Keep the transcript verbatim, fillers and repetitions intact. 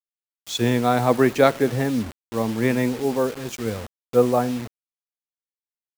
seeing I have rejected him from reigning over Israel, till thine